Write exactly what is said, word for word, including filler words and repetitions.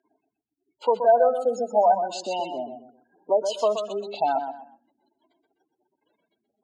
For better physical understanding, let's first recap